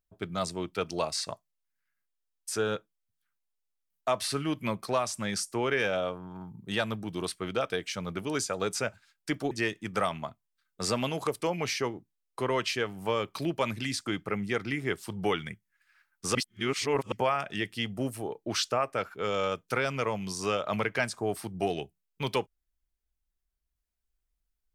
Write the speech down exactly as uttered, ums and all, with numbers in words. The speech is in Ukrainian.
під назвою «Тед Лассо». Це абсолютно класна історія. Я не буду розповідати, якщо не дивилися, але це типу і драма. Замануха в тому, що, коротше, в клуб англійської прем'єр-ліги футбольний Жорба, який був у Штатах е, тренером з американського футболу. Ну, тобто